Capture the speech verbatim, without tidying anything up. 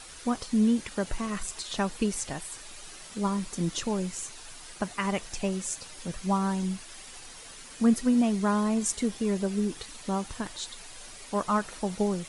What neat repast shall feast us, light and choice, of Attic taste with wine, whence we may rise to hear the lute well touched, or artful voice